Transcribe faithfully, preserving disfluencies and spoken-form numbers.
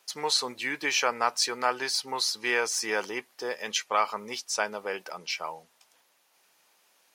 Rassismus und jüdischer Nationalismus, wie er sie erlebte, entsprachen nicht seiner Weltanschauung.